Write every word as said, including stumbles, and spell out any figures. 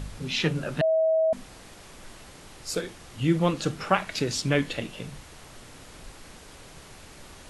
we shouldn't have. So you want to practice note-taking?